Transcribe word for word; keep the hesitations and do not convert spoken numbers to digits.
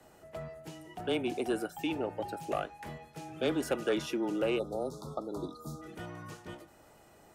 Maybe it is a female butterfly. Maybe someday she will lay an egg on a leaf.